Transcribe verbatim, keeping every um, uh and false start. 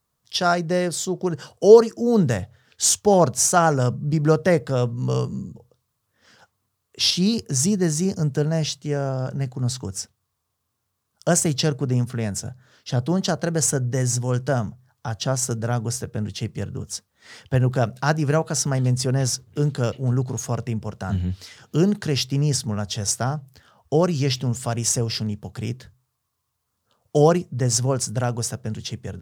ceai de sucuri, oriunde, sport, sală, bibliotecă și zi de zi întâlnești necunoscuți. Ăsta e cercul de influență. Și atunci trebuie să dezvoltăm această dragoste pentru cei pierduți. Pentru că, Adi, vreau ca să mai menționez încă un lucru foarte important. Uh-huh. În creștinismul acesta, ori ești un fariseu și un ipocrit, ori dezvolți dragostea pentru cei pierduți.